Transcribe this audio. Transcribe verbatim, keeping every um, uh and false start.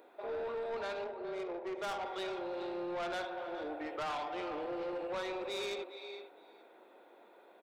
يقولون نؤمن ببعض ونكفر ببعض ويريد